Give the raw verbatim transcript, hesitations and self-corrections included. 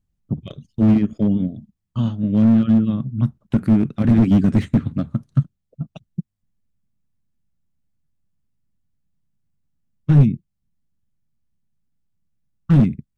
なんかそういう方も、ああ、もう我々は全くアレルギーが出るような。はい、はい。